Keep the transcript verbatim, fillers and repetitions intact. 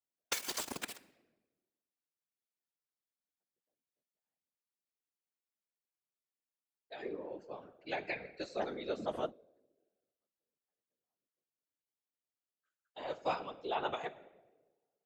ايوه فاهم، لا كانت قصه جميله السفر. آه، فاهمك، لا انا بحب